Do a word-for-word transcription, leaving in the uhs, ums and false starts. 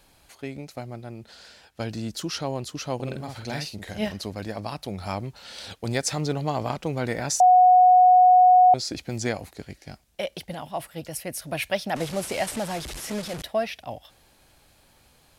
aufregend, weil man dann, weil die Zuschauer und Zuschauerinnen immer vergleichen können ja. und so, weil die Erwartungen haben. Und jetzt haben sie nochmal Erwartungen, weil der erste ist, ich bin sehr aufgeregt, ja. Ich bin auch aufgeregt, dass wir jetzt drüber sprechen, aber ich muss dir erst mal sagen, ich bin ziemlich enttäuscht auch.